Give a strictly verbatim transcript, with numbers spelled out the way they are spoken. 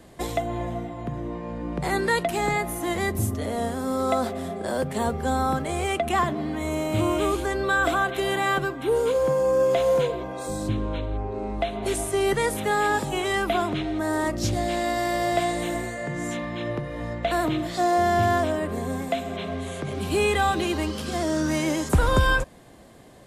and I can't sit still. Look how gone it got me. Who knew that my heart could have a bruise? You see this scar here on my chest. I'm hurting, and he don't even care. It's